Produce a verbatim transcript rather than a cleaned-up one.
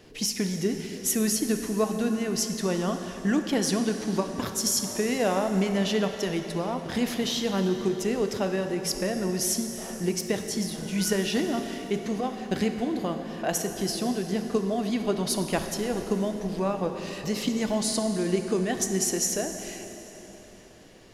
Puisque l'idée, c'est aussi de pouvoir donner aux citoyens l'occasion de pouvoir participer à ménager leur territoire, réfléchir à nos côtés au travers d'experts, mais aussi l'expertise d'usagers, hein, et de pouvoir répondre à cette question de dire comment vivre dans son quartier, comment pouvoir définir ensemble les commerces nécessaires.